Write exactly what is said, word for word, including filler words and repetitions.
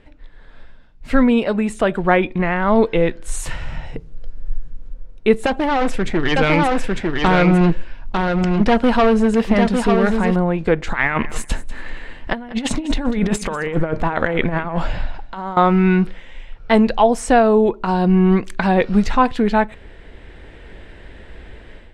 For me, at least like right now, it's it's Deathly Hallows for two reasons. Deathly Hallows for two reasons. Um, um, Deathly Hallows is a fantasy where finally good triumphed. And I just need to read a story about that right now. Um, and also, um, uh, we talked, we talked,